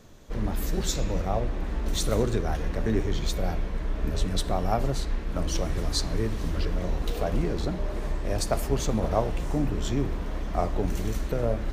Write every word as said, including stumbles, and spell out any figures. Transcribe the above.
Uma força moral extraordinária. Acabei de registrar nas minhas palavras, não só em relação a ele, como ao general Farias, né? Esta força moral que conduziu à conduta